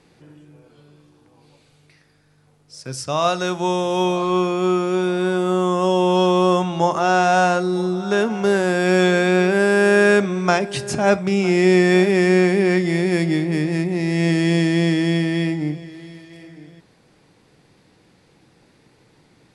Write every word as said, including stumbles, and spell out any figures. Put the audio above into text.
سه سال و معلم مکتبی